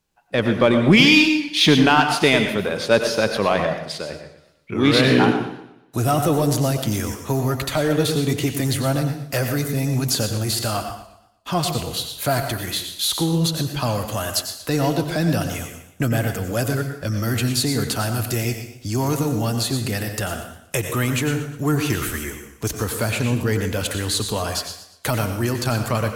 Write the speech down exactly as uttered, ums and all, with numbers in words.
everybody, we should not stand for this. That's, that's what I have to say. We should not. Without the ones like you, who work tirelessly to keep things running, everything would suddenly stop. Hospitals, factories, schools, and power plants, they all depend on you. No matter the weather, emergency, or time of day, you're the ones who get it done. At Grainger, we're here for you with professional-grade industrial supplies. Count on real-time product